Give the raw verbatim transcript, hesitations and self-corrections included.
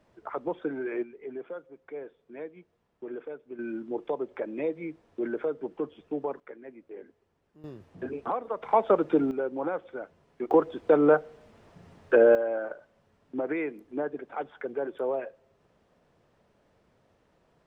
هتبص اللي فاز بالكاس نادي، واللي فاز بالمرتبط كان نادي، واللي فاز ببطوله السوبر كان نادي ثالث. النهارده اتحصرت المنافسه في كره السله آه ما بين نادي الاتحاد السكندري سواء